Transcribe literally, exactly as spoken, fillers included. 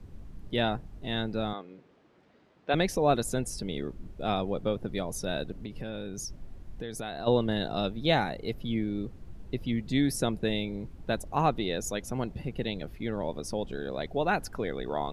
Yeah, and um, that makes a lot of sense to me, uh, what both of y'all said, because there's that element of, yeah, if you if you do something that's obvious, like someone picketing a funeral of a soldier, you're like, well, that's clearly wrong.